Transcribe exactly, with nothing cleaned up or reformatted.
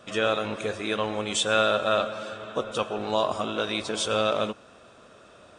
رجالا كثيرا ونساء واتقوا الله الذي تساءلون